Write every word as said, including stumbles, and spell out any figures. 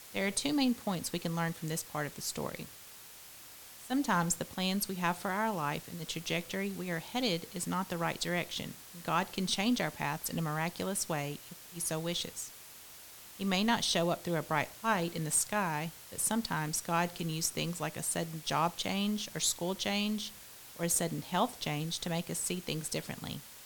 There are two main points we can learn from this part of the story. Sometimes the plans we have for our life and the trajectory we are headed is not the right direction. God can change our paths in a miraculous way if He so wishes. He may not show up through a bright light in the sky, but sometimes God can use things like a sudden job change or school change or a sudden health change to make us see things differently.